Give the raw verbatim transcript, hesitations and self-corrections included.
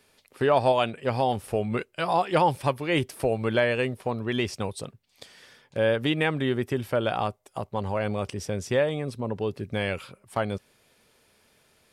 För jag har en, jag har en, formu- jag har en favoritformulering från release-notesen. Eh, vi nämnde ju vid tillfälle att, att man har ändrat licensieringen, så man har brutit ner Final